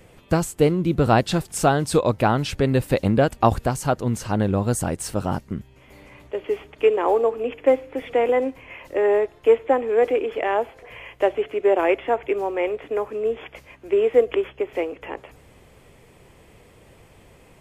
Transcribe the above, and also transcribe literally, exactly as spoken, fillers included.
Dass denn die Bereitschaftszahlen zur Organspende verändert, auch das hat uns Hannelore Seitz verraten. Das ist genau noch nicht festzustellen. Äh, gestern hörte ich erst, dass sich die Bereitschaft im Moment noch nicht wesentlich gesenkt hat.